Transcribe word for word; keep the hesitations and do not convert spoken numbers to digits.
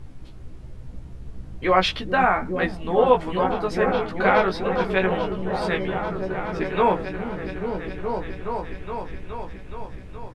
Eu acho que dá, mas novo, novo tá saindo muito caro. Você não prefere um, um semi, semi novo?